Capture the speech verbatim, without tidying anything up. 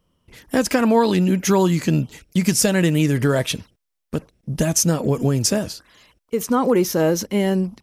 That's kind of morally neutral. You can you could send it in either direction. But that's not what Wayne says. It's not what he says. And